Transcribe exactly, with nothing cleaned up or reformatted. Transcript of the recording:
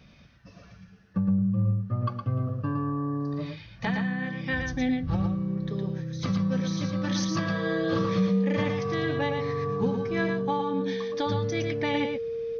Daar gaat mijn auto, super, super snel, rechte weg, hoekje om, tot ik bij